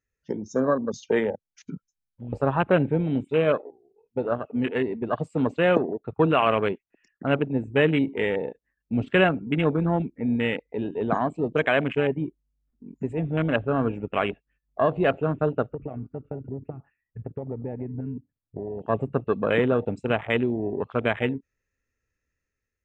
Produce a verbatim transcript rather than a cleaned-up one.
في السينما المصرية. وصراحةً الفيلم المصرية بالأخ م آآ بالأخص المصرية وككل العربية، أنا بالنسبة لي آآ المشكلة بيني وبينهم إن ال العناصر اللي قُلت لك عليها من شوية دي تسعين في المِيّة من أفلامها مش بتراعيها، آه في أفلام فلتة بتطلع مونتاج فلتة بيطلع أنت بتُعجب بيها جدًا وغلطتها بتبقى قليلة وتمثيلها حلو وإخراجها حلو.